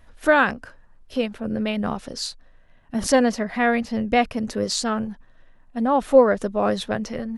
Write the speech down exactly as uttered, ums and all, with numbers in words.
"Frank," came from the main office, and Senator Harrington beckoned to his son, and all four of the boys went in.